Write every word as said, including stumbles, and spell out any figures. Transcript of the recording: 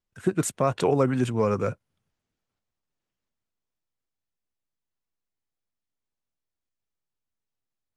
Isparta olabilir bu arada.